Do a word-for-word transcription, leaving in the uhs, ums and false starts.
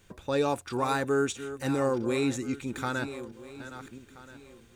playoff drivers, and there are ways that you can kind of